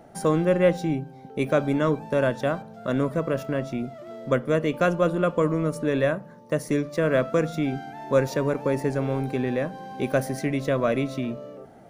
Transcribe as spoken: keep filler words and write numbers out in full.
सौंदर्याची एका बिना उत्तराच्या अनोख्या प्रश्नाची, बटव्यात एकाच बाजूला पडून असलेल्या त्या सिल्कच्या रॅपरची, वर्षभर पैसे जमवून केलेल्या एका सीसीडीच्या वारीची,